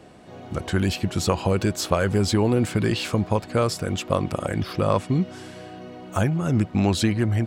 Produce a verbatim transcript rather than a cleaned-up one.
Natürlich gibt es auch heute zwei Versionen für dich vom Podcast Entspannt Einschlafen. Einmal mit Musik im Hintergrund.